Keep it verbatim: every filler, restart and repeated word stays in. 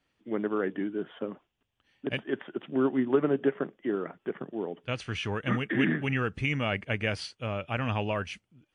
whenever I do this. So it's and, it's, it's we're, we live in a different era, different world. That's for sure. And when when, when you're at Pima, I, I guess uh, I don't know how large